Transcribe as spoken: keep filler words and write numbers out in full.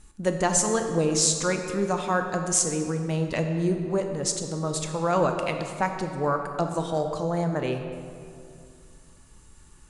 The desolate waste straight through the heart of the city remained a mute witness to the most heroic and effective work of the whole calamity.